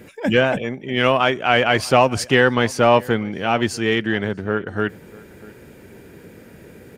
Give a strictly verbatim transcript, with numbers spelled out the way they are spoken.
Yeah, and you know, I, I, I saw the scare myself, and obviously Adrian had heard heard